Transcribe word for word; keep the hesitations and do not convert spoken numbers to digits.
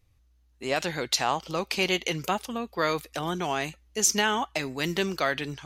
The other hotel, located in Buffalo Grove, Illinois, is now a Wyndham Garden